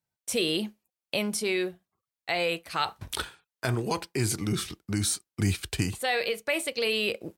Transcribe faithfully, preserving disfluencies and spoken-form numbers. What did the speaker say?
tea into a cup. And what is loose loose leaf tea? So it's basically